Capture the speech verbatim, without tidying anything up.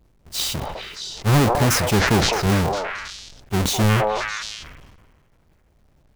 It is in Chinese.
起，然后开始就会所有人心